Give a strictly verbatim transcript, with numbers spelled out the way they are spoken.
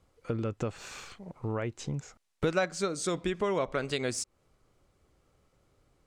a lot of writings. But like, so, so people who are planting a